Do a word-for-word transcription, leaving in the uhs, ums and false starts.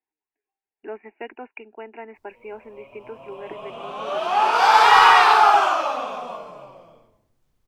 los efectos que encuentran esparcidos en distintos lugares del mundo.